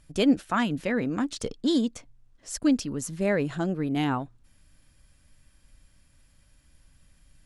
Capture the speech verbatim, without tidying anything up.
didn't find very much to eat. Squinty was very hungry now.